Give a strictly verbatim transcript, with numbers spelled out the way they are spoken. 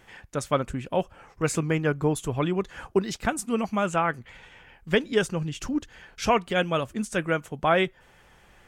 Das war natürlich auch WrestleMania Goes to Hollywood. Und ich kann es nur noch mal sagen, wenn ihr es noch nicht tut, schaut gerne mal auf Instagram vorbei.